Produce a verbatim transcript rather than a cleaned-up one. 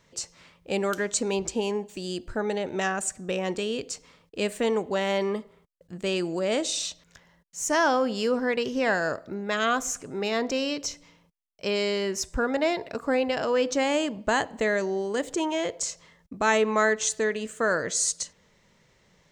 in order to maintain the permanent mask mandate if and when they wish. So you heard it here. Mask mandate is permanent according to O H A, but they're lifting it by March thirty-first.